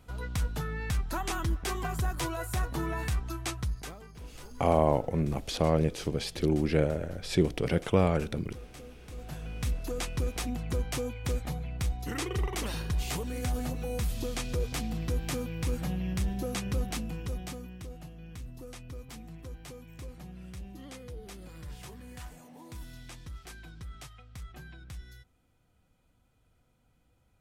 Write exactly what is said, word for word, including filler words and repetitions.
A on napsal něco ve stylu, že si o to řekla, že tam byly.